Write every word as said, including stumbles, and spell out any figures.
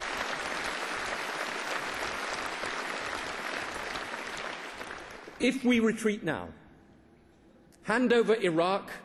If we retreat now, hand over Iraq